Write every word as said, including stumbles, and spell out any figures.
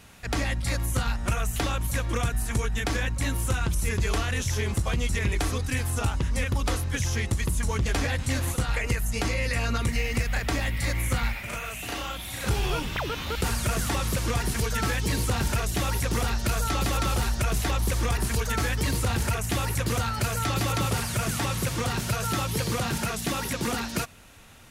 Опять лица. Расслабься, брат, сегодня пятница. Все дела решим в понедельник с утреца. Некуда спешить, ведь сегодня пятница. Конец недели, а на мне нет опять лица. Расслабься. Расслабься, брат, сегодня пятница. Расслабься, брат, расслабься, расслабься, брат, сегодня пятница. Расслабься, брат, расслабься, расслабься, брат, расслабься, брат, расслабься, брат.